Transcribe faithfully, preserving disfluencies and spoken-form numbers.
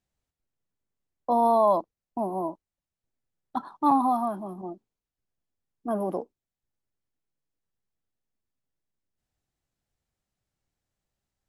ああ、うんうん。あ、あ、はいはいはいはい。なるほど。